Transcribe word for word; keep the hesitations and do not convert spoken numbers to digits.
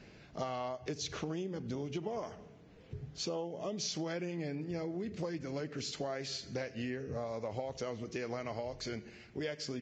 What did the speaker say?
uh, it's Kareem Abdul-Jabbar. So I'm sweating, and, you know, we played the Lakers twice that year, uh, the Hawks. I was with the Atlanta Hawks, and we actually